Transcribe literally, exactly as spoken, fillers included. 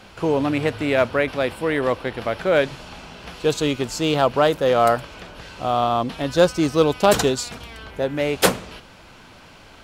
Cool, let me hit the uh, brake light for you real quick if I could, just so you can see how bright they are. Um, and just these little touches that make